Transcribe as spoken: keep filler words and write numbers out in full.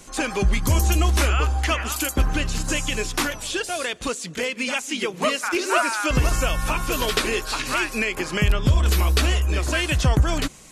Timber, we go to November. Couple stripper bitches taking inscriptions. Throw that pussy, baby, I see your whisk. These niggas feeling self, I feel on bitch. I hate niggas, man, the Lord is my witness. Say that y'all real.